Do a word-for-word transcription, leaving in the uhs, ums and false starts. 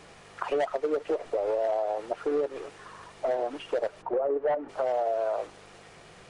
هي قضية وحدة ومصير مشترك، وأيضا